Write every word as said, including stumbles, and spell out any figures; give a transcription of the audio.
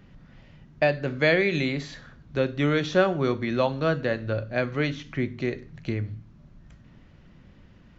at the very least the duration will be longer than the average cricket game